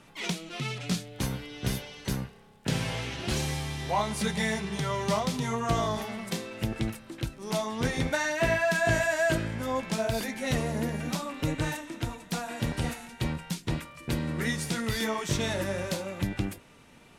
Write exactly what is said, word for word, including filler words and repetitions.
Once again you're on your own, lonely man, nobody can, lonely man, nobody can reach through your shell